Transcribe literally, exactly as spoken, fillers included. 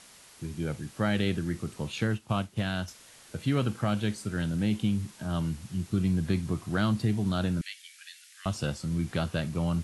we do every Friday, the Rico twelve Shares podcast, a few other projects that are in the making, um, including the Big Book Roundtable, not in the making, but in the process. And we've got that going